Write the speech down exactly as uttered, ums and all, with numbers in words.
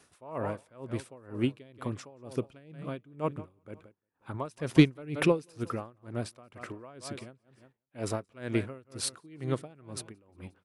far I fell before I regained control of the plane, I do not know, but I must have been very close to the ground when I started to rise again, as I plainly heard the squealing of animals below me.